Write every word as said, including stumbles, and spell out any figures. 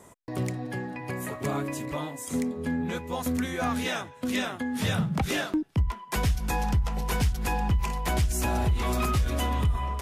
Faut pas que tu penses, ne pense plus à rien, rien, rien, rien.